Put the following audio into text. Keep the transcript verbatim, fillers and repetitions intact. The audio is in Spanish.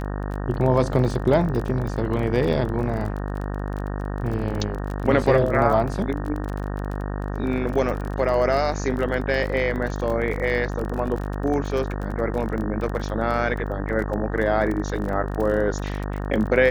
¿Y cómo vas con ese plan? ¿Ya tienes alguna idea, alguna eh, bueno, no sé, por algún ahora, avance? Bueno, por ahora simplemente eh, me estoy, eh, estoy tomando cursos que tengan que ver con emprendimiento personal, que tengan que ver cómo crear y diseñar pues empre-